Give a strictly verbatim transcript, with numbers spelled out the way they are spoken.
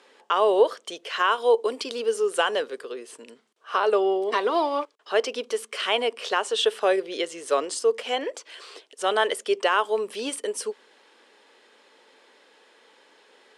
auch die Caro und die liebe Susanne begrüßen. Hallo. Hallo. Heute gibt es keine klassische Folge, wie ihr sie sonst so kennt, sondern es geht darum, wie es in Zukunft